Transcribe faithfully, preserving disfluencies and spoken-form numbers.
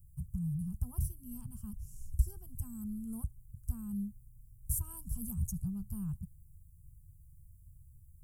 ไปนะคะแต่ว่าทีเนี้ยนะคะเพื่อเป็นการลดการสร้างขยะจากอวกาศ